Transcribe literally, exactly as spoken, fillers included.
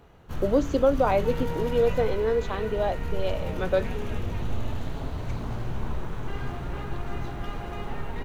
وبصي برضو عايزاكي تقولي مثلا ان انا مش عندي وقت، ما تقعديش